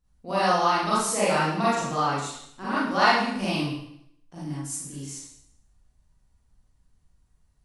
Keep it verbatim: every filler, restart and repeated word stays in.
"Well, I must say I'm much obliged, and I'm glad you came," announced the beast.